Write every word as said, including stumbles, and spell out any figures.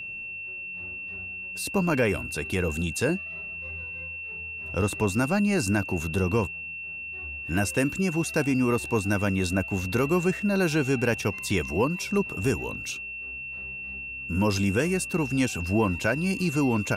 Wspomagające kierownicę. Rozpoznawanie znaków drogowych. Następnie w ustawieniu rozpoznawanie znaków drogowych należy wybrać opcję Włącz lub Wyłącz. Możliwe jest również włączanie i wyłączanie